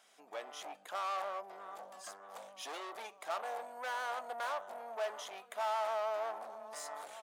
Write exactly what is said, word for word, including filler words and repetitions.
When she comes, she'll be coming round the mountain when she comes.